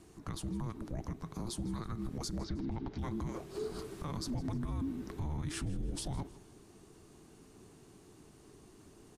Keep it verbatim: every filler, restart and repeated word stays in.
kasunat, sunnah dan masing-masing telah bertelaka uh, sebab benar uh, isu sahab